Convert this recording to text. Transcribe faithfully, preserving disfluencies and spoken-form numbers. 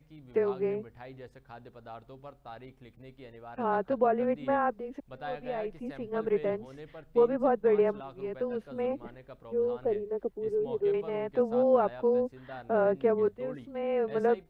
कि विभाग में मिठाई जैसे खाद्य पदार्थों पर तारीख लिखने की अनिवार्यता हाँ, तो बॉलीवुड में आप देख सकते बताया गया है कि सिंघम रिटर्न्स वो भी बहुत बढ़िया मूवी है। तो उसमें जो करीना कपूर हीरोइन है तो वो आपको क्या बोलते हैं उसमें मतलब